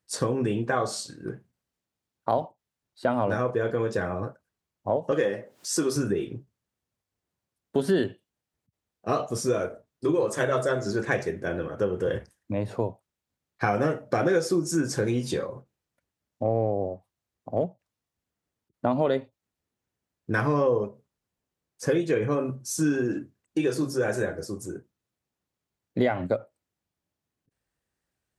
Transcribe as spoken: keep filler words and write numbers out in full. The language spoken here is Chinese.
从零到十。好，想好了。然后不要跟我讲哦。好 ，OK， 是不是零？不是。啊，不是啊。如果我猜到这样子就太简单了嘛，对不对？没错。好，那把那个数字乘以九。哦，哦。然后嘞？然后乘以九以后是一个数字还是两个数字？两个。